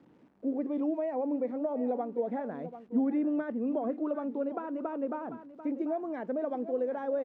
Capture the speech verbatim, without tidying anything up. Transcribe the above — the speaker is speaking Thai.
กูจะไปรู้ไหมอะว่ามึงไปข้างนอกมึงระวังตัวแค่ไหนอยู่ดีมึงมาถึงมึงบอกให้กูระวังตัวในบ้านในบ้านในบ้านจริงๆแล้วมึงอาจจะไม่ระวังตัวเลยก็ได้เว้ย